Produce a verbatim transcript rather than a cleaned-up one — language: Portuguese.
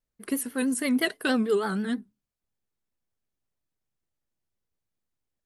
Porque você foi no seu intercâmbio lá, né?